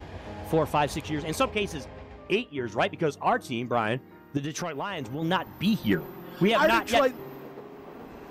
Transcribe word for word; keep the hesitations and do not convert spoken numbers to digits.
four, five, six years, in some cases, eight years, right? Because our team, Brian, the Detroit Lions, will not be here. We have our not Detroit, yet.